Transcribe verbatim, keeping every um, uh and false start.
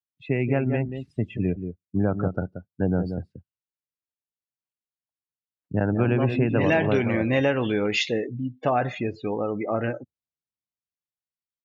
şeye gelmeyen kişi seçiliyor mülakata nedense. Yani böyle bir şey de var. Neler dönüyor, neler oluyor işte bir tarif yazıyorlar o bir ara